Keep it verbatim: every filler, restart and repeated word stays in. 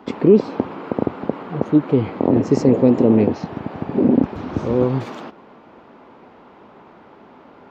Cruz. Así que así se encuentra, amigos. Oh.